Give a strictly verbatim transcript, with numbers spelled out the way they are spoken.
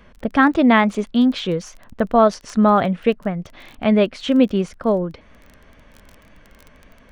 The countenance is anxious, the pulse small and frequent, and the extremities cold.